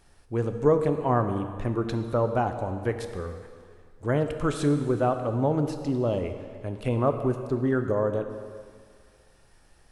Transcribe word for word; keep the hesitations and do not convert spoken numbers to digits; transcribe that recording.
With a broken army, Pemberton fell back on Vicksburg. Grant pursued without a moment's delay and came up with the rear guard at